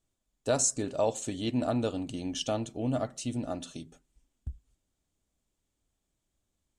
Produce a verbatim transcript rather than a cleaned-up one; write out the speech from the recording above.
Das gilt auch für jeden anderen Gegenstand ohne aktiven Antrieb.